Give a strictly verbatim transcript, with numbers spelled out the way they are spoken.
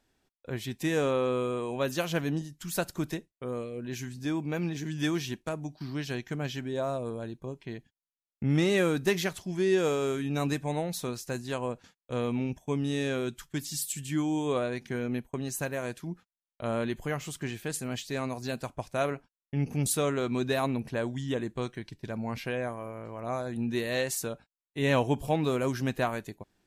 Euh, j'étais, euh, on va dire, j'avais mis tout ça de côté. Euh, les jeux vidéo, même les jeux vidéo, j'y ai pas beaucoup joué. J'avais que ma G B A euh, à l'époque. Et... Mais euh, dès que j'ai retrouvé euh, une indépendance, euh, c'est-à-dire euh, mon premier euh, tout petit studio avec euh, mes premiers salaires et tout, euh, les premières choses que j'ai fait, c'est m'acheter un ordinateur portable, une console moderne, donc la Wii à l'époque qui était la moins chère, euh, voilà, une D S, et euh, reprendre là où je m'étais arrêté, quoi.